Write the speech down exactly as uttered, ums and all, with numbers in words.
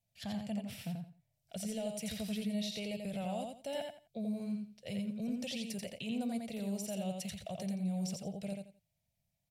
kennt den Affen. Also sie lässt sich von verschiedenen Stellen beraten und im Unterschied zu der Endometriose lässt sich die Adenomiose operativ